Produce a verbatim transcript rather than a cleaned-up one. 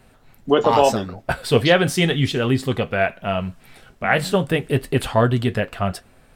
With awesome. a bald eagle. So if you haven't seen it, you should at least look up that. Um, but I just don't think it's it's hard to get that content